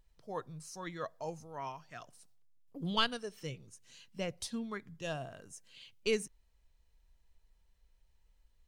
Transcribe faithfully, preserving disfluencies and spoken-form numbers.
important for your overall health. One of the things that turmeric does is